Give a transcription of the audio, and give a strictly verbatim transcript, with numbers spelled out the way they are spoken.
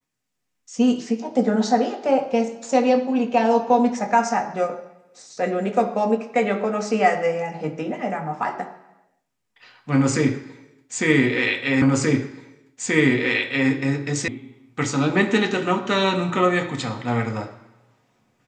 Sí, fíjate, yo no sabía que, que se habían publicado cómics acá. O sea, yo, el único cómic que yo conocía de Argentina era Mafalda. Bueno, sí, sí, eh, eh, bueno, sí, sí, eh, eh, eh, eh, sí. Personalmente el Eternauta nunca lo había escuchado, la verdad.